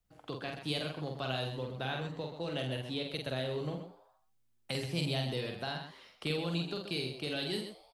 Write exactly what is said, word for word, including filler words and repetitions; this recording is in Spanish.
tocar tierra como para desbordar un poco la energía que trae uno. Es genial, de verdad. Qué bonito que, que lo hayas